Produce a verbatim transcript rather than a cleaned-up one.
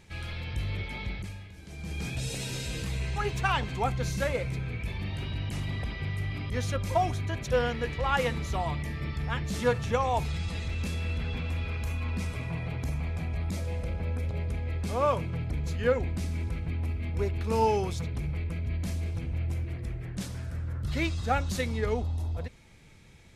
How many times do I have to say it? You're supposed to turn the clients on. That's your job. Oh, it's you. We're closed. Keep dancing, you.